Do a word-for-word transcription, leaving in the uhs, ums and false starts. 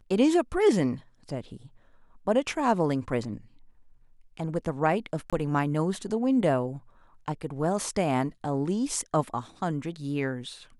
"It is a prison," said he, "but a traveling prison, and with the right of putting my nose to the window, I could well stand a lease of a hundred years."